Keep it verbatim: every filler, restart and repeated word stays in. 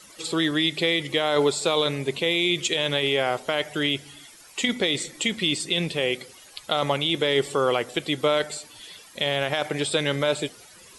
Three reed cage guy was selling the cage and a uh, factory two-piece two-piece intake um, on eBay for like fifty bucks, and I happened to just send him a message.